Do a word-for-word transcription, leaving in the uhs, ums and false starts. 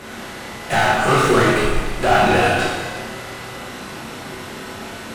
at earthlink dot net.